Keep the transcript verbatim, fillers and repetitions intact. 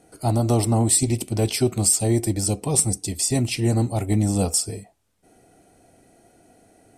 Она должна усилить подотчетность Совета Безопасности всем членам Организации.